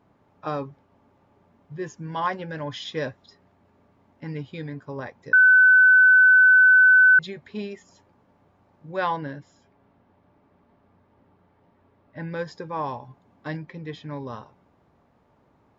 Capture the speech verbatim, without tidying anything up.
of this monumental shift in the human collective. You peace, wellness, and most of all, unconditional love.